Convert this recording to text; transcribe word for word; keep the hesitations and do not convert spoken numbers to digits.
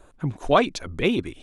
I'm quite a baby.